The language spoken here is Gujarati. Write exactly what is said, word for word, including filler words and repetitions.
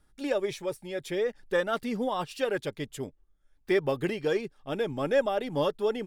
એટલી અવિશ્વસનીય છે, તેનાથી હું આશ્ચર્યચકિત છું. તે બગડી ગઈ અને મને મારી મહત્ત્વની